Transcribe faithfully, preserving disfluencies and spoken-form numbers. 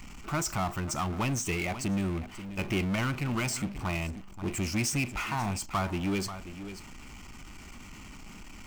press conference on Wednesday afternoon that the American Rescue Plan, which was recently passed by the U S